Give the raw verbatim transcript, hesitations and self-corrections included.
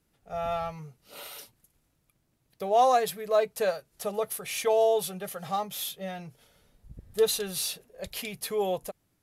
Um, the walleyes, we like to, to look for shoals and different humps, and this is a key tool to